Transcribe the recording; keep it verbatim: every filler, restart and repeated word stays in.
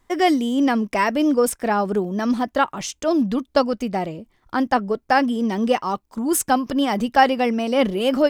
ಹಡಗಲ್ಲಿ ನಮ್ ಕ್ಯಾಬಿನ್‌ಗೋಸ್ಕರ ಅವ್ರು ನಮ್ಹತ್ರ ಅಷ್ಟೊಂದ್ ದುಡ್ಡ್ ತಗೊತಿದಾರೆ ಅಂತ ಗೊತ್ತಾಗಿ ನಂಗೆ ಆ ಕ್ರೂಸ್ ಕಂಪನಿ ಅಧಿಕಾರಿಗಳ್ಮೇಲೆ ರೇಗ್ಹೋಯ್ತು.